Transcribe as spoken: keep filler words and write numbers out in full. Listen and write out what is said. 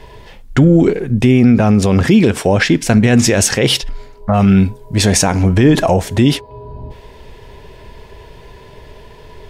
du denen dann so einen Riegel vorschiebst, dann werden sie erst recht, ähm, wie soll ich sagen, wild auf dich.